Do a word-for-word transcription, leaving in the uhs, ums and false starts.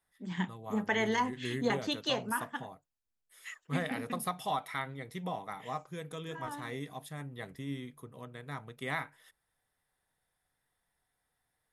อย่าระวังหรืออย่างประเด็นแรกหรือหรืออาจอย่าขี้จะต้องเกียจมาก ซัพพอร์ตไม่อาจจะต้องซัพพอร์ตทางอย่างที่บอกอะว่าเพื่อนก็เลือกมาใช้ออปชันอย่างที่คุณโอนแนะนำเมื่อกี้